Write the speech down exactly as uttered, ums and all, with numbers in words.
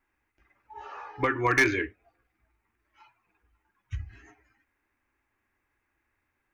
But what is it?